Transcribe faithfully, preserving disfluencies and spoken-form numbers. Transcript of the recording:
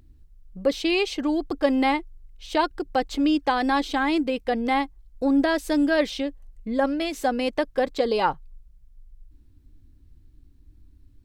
बशेश रूप कन्नै शक पच्छमी तानाशाहें दे कन्नै उं'दा संघर्श लम्मे समें तक्कर चलेआ।